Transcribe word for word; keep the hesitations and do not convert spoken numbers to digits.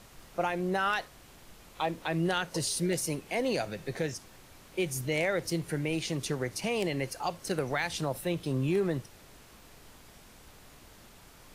but I'm not I'm I'm not dismissing any of it, because it's there, it's information to retain, and it's up to the rational thinking human